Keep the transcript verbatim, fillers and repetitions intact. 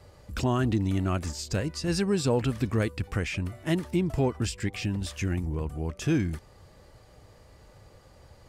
declined in the United States as a result of the Great Depression and import restrictions during World War Two.